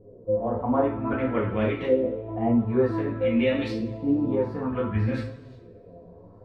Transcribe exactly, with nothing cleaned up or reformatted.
और हमारी company world wide है एंड यूएसए इंडिया में तीन ईयर से हम लोग बिजनेस